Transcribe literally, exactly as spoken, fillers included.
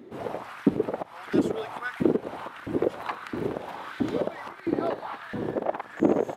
Hold this really quick.